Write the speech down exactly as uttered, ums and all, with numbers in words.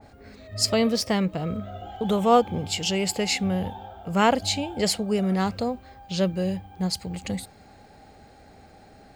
swoim występem udowodnić, że jesteśmy warci, zasługujemy na to, żeby nas publiczność